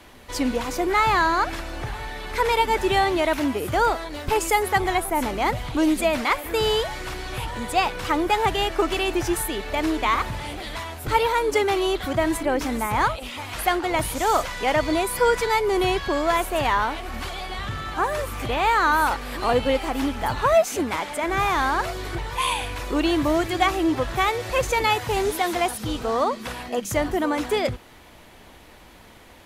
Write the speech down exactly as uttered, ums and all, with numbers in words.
준비하셨나요? 카메라가 두려운 여러분들도 패션 선글라스 하나면 문제 nothing! 이제 당당하게 고개를 드실 수 있답니다. 화려한 조명이 부담스러우셨나요? 선글라스로 여러분의 소중한 눈을 보호하세요. 아, 그래요. 얼굴 가리니까 훨씬 낫잖아요. 우리 모두가 행복한 패션 아이템 선글라스 끼고 액션 토너먼트